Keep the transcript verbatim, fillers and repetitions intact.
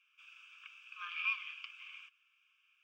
My hand.